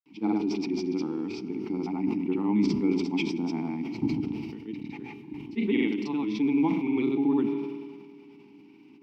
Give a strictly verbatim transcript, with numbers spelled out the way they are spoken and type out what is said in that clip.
justice to the sirs, because I think you're only as good as much as that. Speaking of television, one way to look forward